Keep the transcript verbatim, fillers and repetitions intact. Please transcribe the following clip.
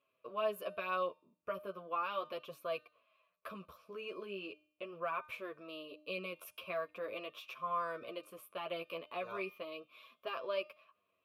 was about Breath of the Wild that just, like, completely enraptured me in its character, in its charm, in its aesthetic, and everything. Yeah. That, like,